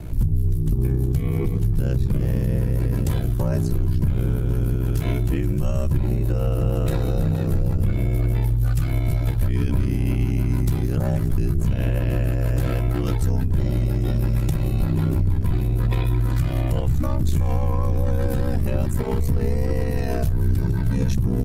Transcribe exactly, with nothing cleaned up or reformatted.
Der Schnee fällt so schnell immer wieder. Für mich reicht die Zeit nur zum Weg. Hoffnungsvoll, herzlos leer, wir spüren